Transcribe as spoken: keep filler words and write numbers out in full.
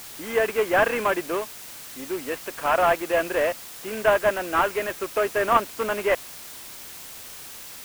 ಈ ಅಡಿಗೆ ಯಾರ್ರೀ ಮಾಡಿದ್ದು? ಇದು ಎಷ್ಟು ಖಾರ ಆಗಿದೆ ಅಂದ್ರೆ ತಿಂದಾಗ ನನ್ನ ನಾಲ್ಗೆನೆ ಸುಟ್ಟೋಯ್ತೇನೋ ಅನ್ಸ್ತು ನನಗೆ.